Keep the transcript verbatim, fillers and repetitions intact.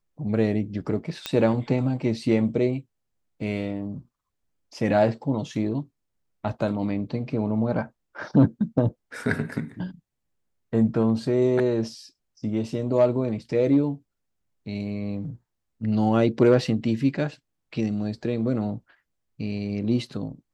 Hombre, Eric, yo creo que eso será un tema que siempre eh, será desconocido hasta el momento en que uno muera. Entonces, sigue siendo algo de misterio. eh, no hay pruebas científicas que demuestren, bueno, eh, listo.